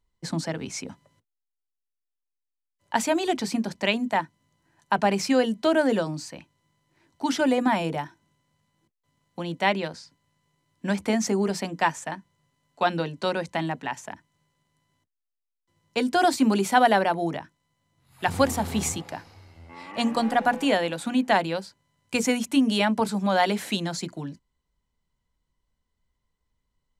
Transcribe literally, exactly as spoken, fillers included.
es un servicio. Hacia mil ochocientos treinta apareció el Toro del Once, cuyo lema era: unitarios, no estén seguros en casa cuando el toro está en la plaza. El toro simbolizaba la bravura, la fuerza física, en contrapartida de los unitarios, que se distinguían por sus modales finos y cultos.